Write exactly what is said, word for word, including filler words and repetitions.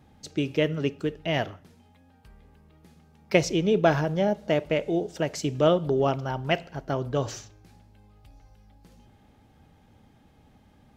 Spigen Liquid Air. Case ini bahannya T P U fleksibel berwarna matte atau doff.